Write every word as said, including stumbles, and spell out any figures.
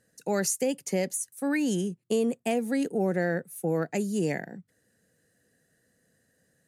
or steak tips free in every order for a year.